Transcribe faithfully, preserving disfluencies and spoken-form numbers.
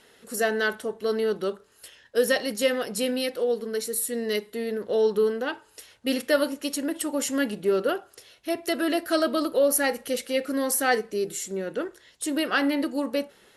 kuzenler toplanıyorduk. Özellikle cem- cemiyet olduğunda, işte sünnet, düğün olduğunda birlikte vakit geçirmek çok hoşuma gidiyordu. Hep de böyle kalabalık olsaydık, keşke yakın olsaydık diye düşünüyordum. Çünkü benim annem de gurbet